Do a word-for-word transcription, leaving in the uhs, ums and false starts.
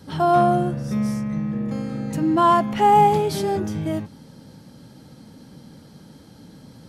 Hosts to my patient hip.